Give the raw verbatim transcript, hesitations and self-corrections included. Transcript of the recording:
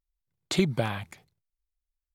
Tea bag.